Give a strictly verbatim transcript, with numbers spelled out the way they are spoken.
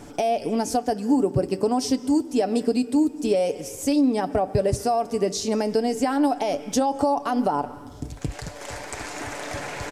è una sorta di guru perché conosce tutti, è amico di tutti e segna proprio le sorti del cinema indonesiano, è Joko Anwar.